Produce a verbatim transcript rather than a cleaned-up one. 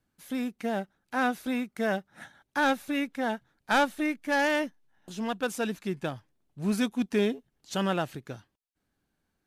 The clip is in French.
Africa, Africa, Africa, Africa. Je m'appelle Salif Keita. Vous écoutez Channel Africa.